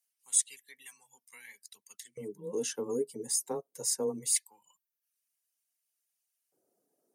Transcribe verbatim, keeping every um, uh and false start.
Оскільки для мого проекту потрібні були лише великі міста та села міського